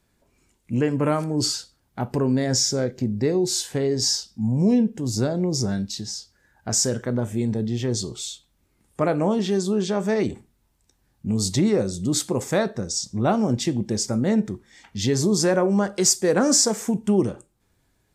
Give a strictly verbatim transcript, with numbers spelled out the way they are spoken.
lembramos a promessa que Deus fez muitos anos antes acerca da vinda de Jesus. Para nós, Jesus já veio. Nos dias dos profetas, lá no Antigo Testamento, Jesus era uma esperança futura.